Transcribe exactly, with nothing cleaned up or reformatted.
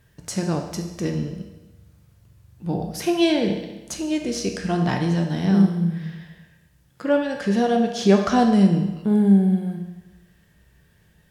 제가 어쨌든 뭐 생일 챙기듯이 그런 날이잖아요. 음. 그러면 그 사람을 기억하는 음.